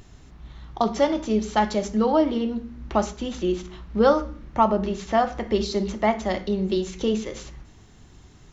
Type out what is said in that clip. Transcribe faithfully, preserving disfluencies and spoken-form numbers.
Alternatives such as lower limb prosthesis will probably serve the patient better in these cases.